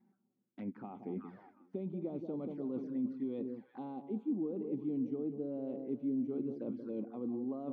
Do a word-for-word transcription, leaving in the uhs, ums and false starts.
and coffee. Thank you guys so much for listening to it. Uh, if you would, if you enjoyed the, if you enjoyed this episode, I would love